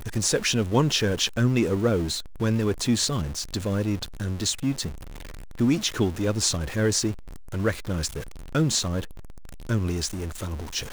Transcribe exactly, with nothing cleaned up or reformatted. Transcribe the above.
The conception of one church only arose when there were two sides, divided and disputing, who each called the other side heresy and recognized their own side only as the infallible church.